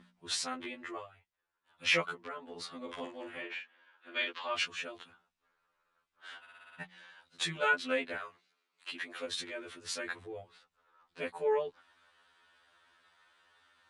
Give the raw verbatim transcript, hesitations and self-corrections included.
was sandy and dry. A shock of brambles hung upon one hedge and made a partial shelter. The two lads lay down, keeping close together for the sake of warmth. Their quarrel